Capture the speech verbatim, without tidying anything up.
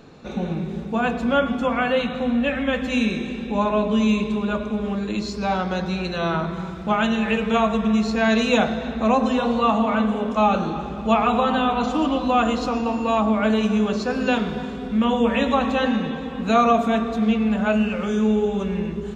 وأتممت عليكم نعمتي ورضيت لكم الإسلام دينا. وعن العرباض بن سارية رضي الله عنه قال: وعظنا رسول الله صلى الله عليه وسلم موعظة ذرفت منها العيون.